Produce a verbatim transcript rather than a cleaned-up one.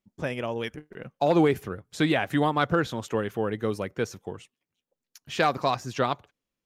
playing it all the way through. All the way through. So yeah, if you want my personal story for it, it goes like this, of course. Shadow of the Colossus dropped.